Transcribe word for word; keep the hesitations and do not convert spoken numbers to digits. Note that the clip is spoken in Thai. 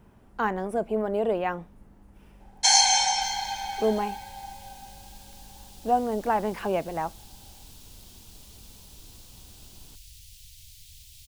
อ่านหนังสือพิมพ์วันนี้หรือยังรู้ไหมเรื่องเงินกลายเป็นข่าวใหญ่ไปแล้ว